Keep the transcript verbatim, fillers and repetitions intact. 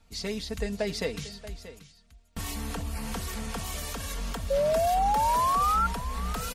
seis setenta y seis.